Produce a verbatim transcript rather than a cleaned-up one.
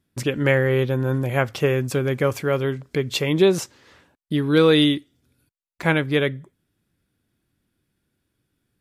get married and then they have kids or they go through other big changes, you really kind of get a